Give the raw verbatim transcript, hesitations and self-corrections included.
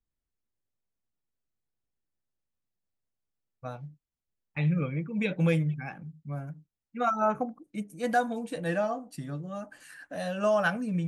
Vâng, ảnh hưởng đến công việc của mình chẳng hạn mà, nhưng mà không yên yên tâm, không có chuyện đấy đâu, chỉ có ờ, lo lắng thì mình